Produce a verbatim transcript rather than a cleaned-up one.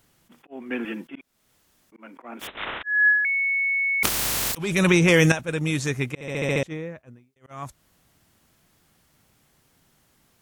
four million government grants. Are we going to be hearing that bit of music again next year and the year after?